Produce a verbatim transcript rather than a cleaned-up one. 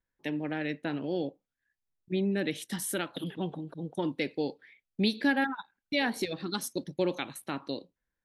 ってもられたのを、みんなでひたすらコンコンコンコンコンってこう、身から手足を剥がすところからスタート